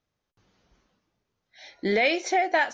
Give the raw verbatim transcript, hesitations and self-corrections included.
Later that